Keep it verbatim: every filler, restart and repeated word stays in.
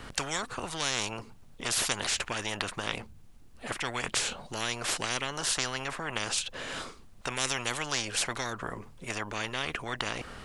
The work of laying is finished by the end of May, after which, lying flat on the ceiling of her nest, the mother never leaves her guardroom, either by night or day.